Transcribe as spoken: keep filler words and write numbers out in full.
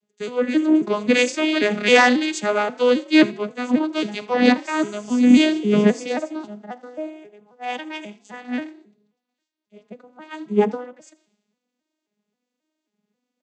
Un congreso realizaba todo el tiempo, todo el tiempo viajando, movimiento, haciendo un trato de moverme, de sanar, de compartir todo lo que se